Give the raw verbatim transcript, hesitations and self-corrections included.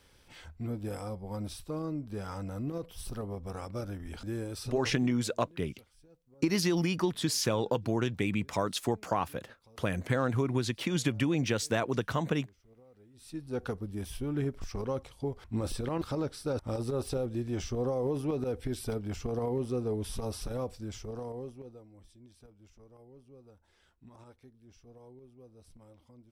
نو د افغانستان د عنعناتو سره به برابر وي. Abortion News Update. It is illegal to sell aborted baby parts for profit. Planned Parenthood was accused of doing just that with a company. ځکه په دې صلح په شورا کې خو مسیران خلک سره حضرت صاحب د دې شورا عضو د پیر صاحب د شورا عضو د استاد صاحب د شورا عضو د محسنی صاحب د شورا عضو د محقق د شورا عضو د اسماعیل خان